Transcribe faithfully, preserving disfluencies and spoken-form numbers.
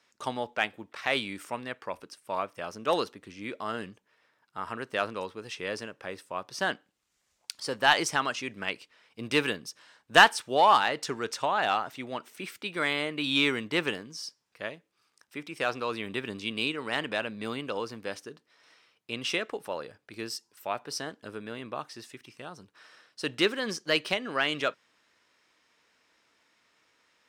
Commonwealth Bank would pay you from their profits five thousand dollars because you own one hundred thousand dollars worth of shares and it pays five percent. So that is how much you'd make in dividends. That's why to retire, if you want fifty grand a year in dividends, okay, fifty thousand dollars a year in dividends, you need around about a million dollars invested in share portfolio because five percent of a million bucks is fifty thousand. So dividends, they can range up.